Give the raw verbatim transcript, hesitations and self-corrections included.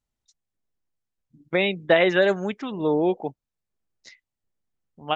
Ben dez era muito louco.